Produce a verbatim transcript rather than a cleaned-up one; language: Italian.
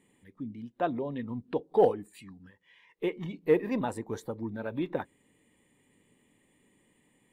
quindi il tallone non toccò il fiume e, gli, e rimase questa vulnerabilità.